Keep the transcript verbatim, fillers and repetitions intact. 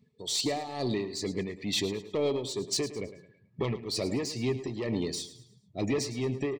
sociales, el beneficio de todos, etcétera. Bueno, pues al día siguiente ya ni eso. Al día siguiente